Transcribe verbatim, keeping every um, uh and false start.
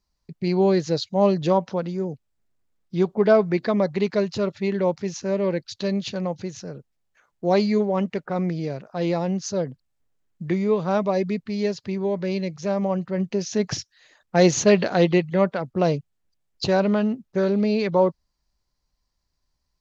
P O is a small job for you. You could have become agriculture field officer or extension officer. Why you want to come here? I answered, do you have I B P S P O main exam on twenty-sixth? I said I did not apply. Chairman, tell me about